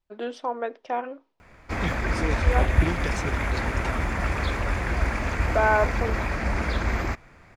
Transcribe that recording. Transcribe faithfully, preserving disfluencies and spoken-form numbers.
deux cents mètres carrés. Vous avez combien de personnes? Bah, pour